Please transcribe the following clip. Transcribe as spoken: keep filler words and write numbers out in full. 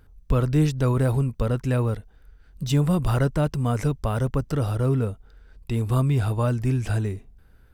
परदेश दौऱ्याहून परतल्यावर जेव्हा भारतात माझं पारपत्र हरवलं तेव्हा मी हवालदिल झाले.